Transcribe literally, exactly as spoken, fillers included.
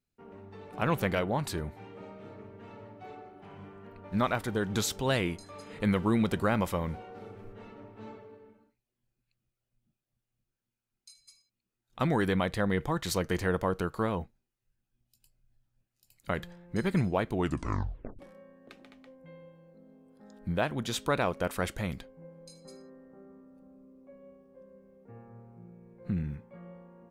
I don't think I want to. Not after their display in the room with the gramophone. I'm worried they might tear me apart just like they teared apart their crow. Alright, maybe I can wipe away the paint. That would just spread out that fresh paint. Hmm.